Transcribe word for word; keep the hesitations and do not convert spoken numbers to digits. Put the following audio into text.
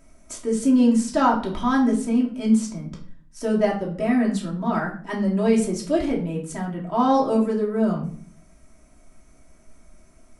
The singing stopped upon the same instant, so that the Baron's remark and the noise his foot had made sounded all over the room.